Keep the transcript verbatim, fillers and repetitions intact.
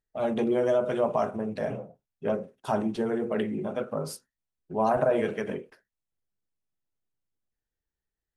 दिल्ली वगैरह पे जो अपार्टमेंट है या खाली जगह जो पड़ी हुई ना तेरे पास, वहां ट्राई करके देख।